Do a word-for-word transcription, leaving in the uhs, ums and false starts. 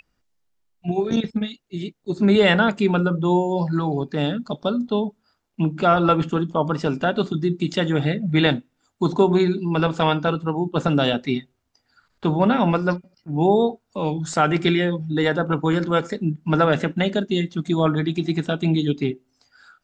Movie इसमें ये- उसमें ये है ना कि मतलब दो लोग होते हैं कपल, तो उनका लव स्टोरी प्रॉपर चलता है, तो सुदीप किच्चा जो है विलन, उसको भी मतलब समांता रुद्र प्रभु पसंद आ जाती है। तो वो ना मतलब वो अ, शादी के लिए ले जाता है प्रपोजल, तो वो accept- मतलब एक्सेप्ट नहीं करती है क्योंकि वो ऑलरेडी किसी के साथ इंगेज होती है।